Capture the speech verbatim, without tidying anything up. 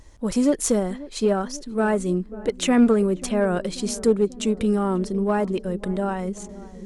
"What is it, sir?" she asked, rising, but trembling with terror as she stood with drooping arms and widely opened eyes.